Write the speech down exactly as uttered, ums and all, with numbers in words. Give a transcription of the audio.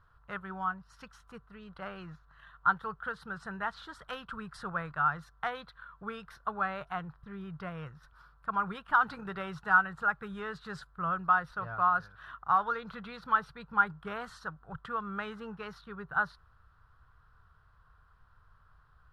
everyone. sixty-three days until Christmas, and that's just eight weeks away, guys. Eight weeks away and three days. Come on, we're counting the days down. It's like the year's just flown by so yeah, fast. Yeah. I will introduce my speak my guests, or two amazing guests here with us